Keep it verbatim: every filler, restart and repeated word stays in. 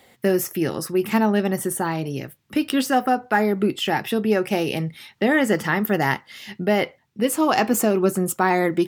those feels. We kind of live in a society of pick yourself up by your bootstraps, you'll be okay. And there is a time for that. But this whole episode was inspired